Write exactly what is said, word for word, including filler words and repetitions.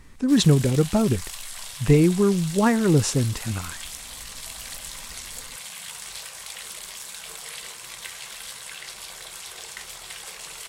There was no doubt about it. They were wireless antennae.